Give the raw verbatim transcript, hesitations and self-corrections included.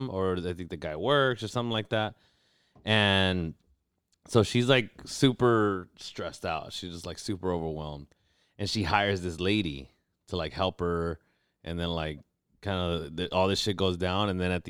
or I think the guy works or something like that. And so she's like super stressed out. She's just like super overwhelmed. And she hires this lady to like help her. And then like kind of all this shit goes down. And then at the